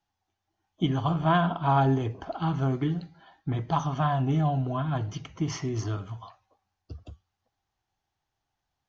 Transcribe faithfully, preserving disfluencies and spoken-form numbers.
Il revint à Alep aveugle, mais parvint néanmoins à dicter ses œuvres.